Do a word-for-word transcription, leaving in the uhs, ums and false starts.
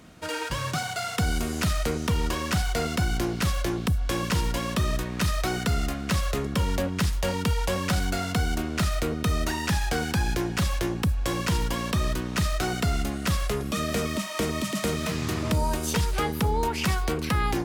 我轻看浮生叹，